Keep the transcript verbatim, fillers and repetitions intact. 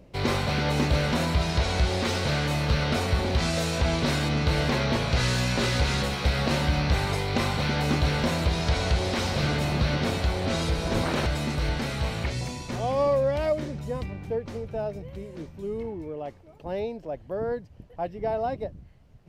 thirteen thousand feet, we flew, we were like planes, like birds. How'd you guys like it?